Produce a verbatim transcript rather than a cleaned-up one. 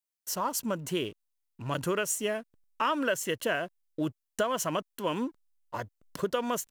Sauce मध्ये मधुरस्य आम्लस्य च उत्तमसमत्वम् अद्भुतम् अस्ति।